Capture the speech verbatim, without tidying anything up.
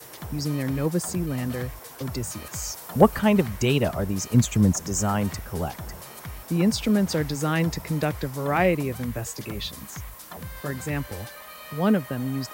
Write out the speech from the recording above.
using their Nova Sea lander, Odysseus. What kind of data are these instruments designed to collect? The instruments are designed to conduct a variety of investigations. For example, one of them used